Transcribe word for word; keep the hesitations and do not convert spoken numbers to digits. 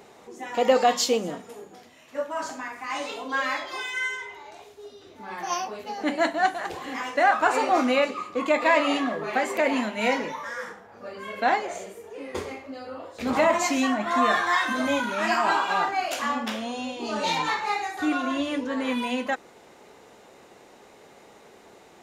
Cadê o gatinho? Eu posso marcar aí? Eu marco. Marco. Marco. Passa a mão nele. Ele quer carinho. Faz carinho nele. Faz. No gatinho aqui, ó. No neném, ó. ó. Neném. Que lindo, neném.